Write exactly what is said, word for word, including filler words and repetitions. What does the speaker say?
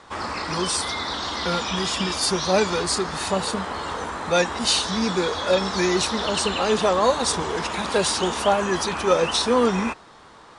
Lust, äh, mich mit Survival zu befassen, weil ich liebe irgendwie, ich bin aus dem Alter raus, wo ich katastrophale Situationen